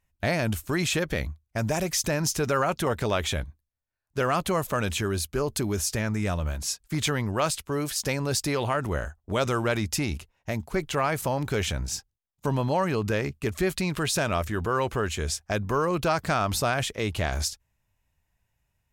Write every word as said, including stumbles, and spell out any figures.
and free shipping, and that extends to their outdoor collection. Their outdoor furniture is built to withstand the elements, featuring rust-proof stainless steel hardware, weather-ready teak, and quick-dry foam cushions. For Memorial Day, get fifteen percent off your Burrow purchase at burrow dot com slash A cast.